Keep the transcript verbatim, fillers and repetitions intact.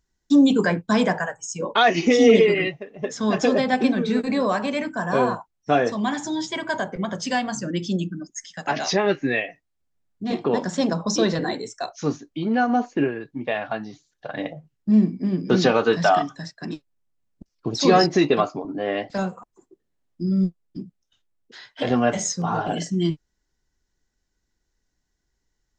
筋肉がいっぱいだからですよ。あ、い筋肉、えいえ。そう、それだけの重量を上げれるかうん。ら、そう、はい。マラソンしてる方ってまた違いますよね、筋肉のつきあ、方が。違いますね。結ね、なんか構、線が細いい、じゃないですか。そうです。インナーマッスルみたいな感じですかね。うんうんどちらうん。かといっ確かにた確かに。内そう側ですについてまね。すもんね。違うか。うん。いやでもやへえ、っすごいぱ、ですね。